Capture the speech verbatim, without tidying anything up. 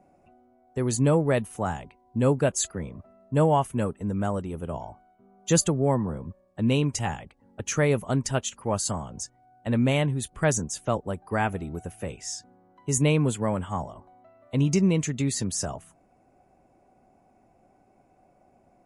There was no red flag, no gut scream, no off note in the melody of it all. Just a warm room, a name tag, a tray of untouched croissants, and a man whose presence felt like gravity with a face. His name was Rowan Hollow, and he didn't introduce himself.